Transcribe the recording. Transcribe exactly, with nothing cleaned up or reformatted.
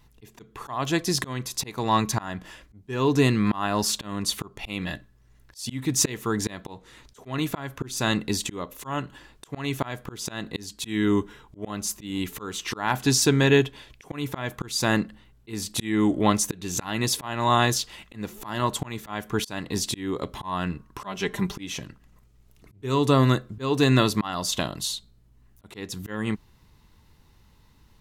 If the project is going to take a long time, build in milestones for payment. So you could say, for example, twenty-five percent is due up front, twenty-five percent is due once the first draft is submitted, twenty-five percent is due once the design is finalized, and the final twenty-five percent is due upon project completion. Build on, build in those milestones. Okay, it's very important.